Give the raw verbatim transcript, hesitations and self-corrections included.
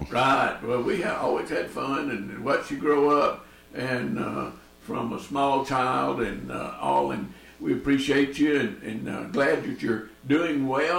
Right. Well, we have always had fun and watched you grow up, and uh, from a small child and uh, all, and we appreciate you and, and uh, glad that you're doing well.